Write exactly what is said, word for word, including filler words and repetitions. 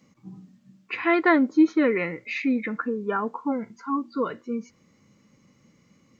拆弹机械人是一种可以遥控操作进行